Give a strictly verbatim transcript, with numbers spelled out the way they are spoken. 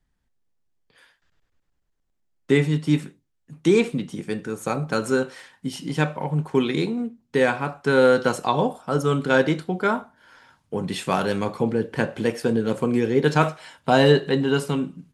Definitiv, definitiv interessant. Also ich, ich habe auch einen Kollegen, der hat äh, das auch, also einen drei D-Drucker. Und ich war da immer komplett perplex, wenn er davon geredet hat, weil wenn du das noch